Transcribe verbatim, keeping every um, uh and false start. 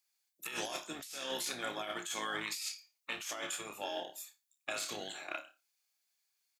They locked themselves in their laboratories and tried to evolve, as Gould had.